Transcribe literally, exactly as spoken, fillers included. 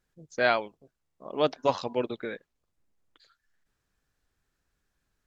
ساعة. الوقت اتأخر برضه كده.